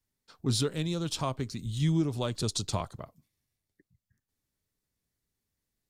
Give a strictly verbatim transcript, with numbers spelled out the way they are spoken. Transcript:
Was there any other topic that you would have liked us to talk about?